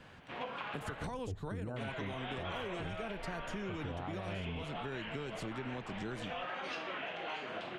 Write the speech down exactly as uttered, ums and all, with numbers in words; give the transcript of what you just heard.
And for Carlos Correa to walk along and be like, oh, well, he got a tattoo, and to be honest, it wasn't very good, so he didn't want the jersey.